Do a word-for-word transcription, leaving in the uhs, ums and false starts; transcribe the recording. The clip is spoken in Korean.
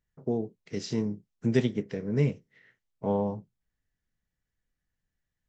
하고 계신 분들이기 때문에 어,